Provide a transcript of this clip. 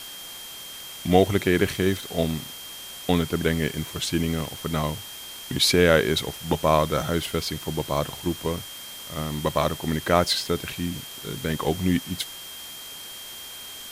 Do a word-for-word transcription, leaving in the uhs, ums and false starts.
mogelijkheden geeft om onder te brengen in voorzieningen. Of het nou musea is of bepaalde huisvesting voor bepaalde groepen. Um, bepaalde communicatiestrategie. Uh, ben ik ook nu iets